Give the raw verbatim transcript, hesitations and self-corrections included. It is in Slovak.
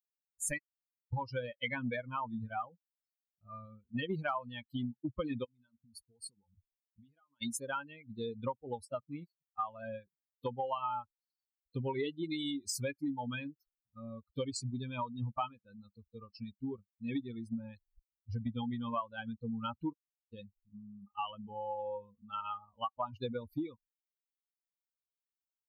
sen toho, že Egan Bernal vyhral, uh, nevyhral nejakým úplne dominantným spôsobom. Vyhral na Iseráne, kde dropol ostatných, ale to, bola, to bol jediný svetlý moment, uh, ktorý si budeme od neho pamätať na tohto ročný túr. Nevideli sme, že by dominoval, dajme tomu, na Turte um, alebo na La Planche de Belfield.